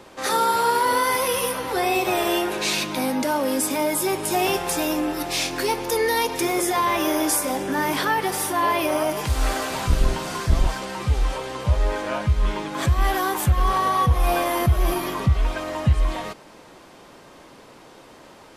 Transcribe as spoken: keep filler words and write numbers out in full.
I'm waiting and always hesitating. Kryptonite desires set my heart afire. Heart on fire.